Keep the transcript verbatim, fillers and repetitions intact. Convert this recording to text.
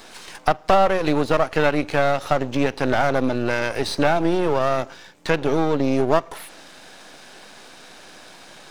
الطارئ لوزراء كذلك خارجية العالم الإسلامي وتدعو لوقف